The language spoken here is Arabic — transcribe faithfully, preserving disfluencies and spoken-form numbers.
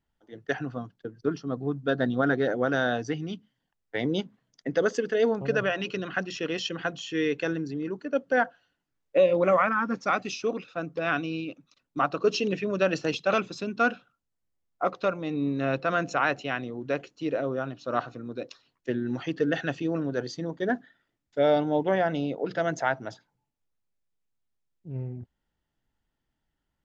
بيمتحنوا فما بتبذلش مجهود بدني ولا جا ولا ذهني، فاهمني؟ انت بس بتراقبهم كده اه بعينيك ان محدش يغش، محدش يكلم زميله كده بتاع. آه، ولو على عدد ساعات الشغل فانت يعني ما اعتقدش ان في مدرس هيشتغل في سنتر اكتر من آه، ثماني ساعات يعني، وده كتير قوي يعني بصراحه في المد... في المحيط اللي احنا فيه والمدرسين وكده. فالموضوع يعني قول ثماني ساعات مثلا. مم.